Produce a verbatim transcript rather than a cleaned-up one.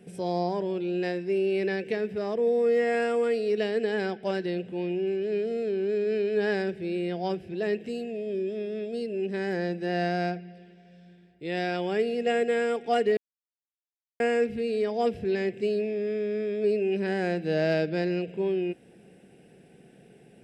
صار الذين كفروا يا ويلنا قد كنا في غفلة من هذا يا ويلنا قد كنا في غفلة من هذا بل كنا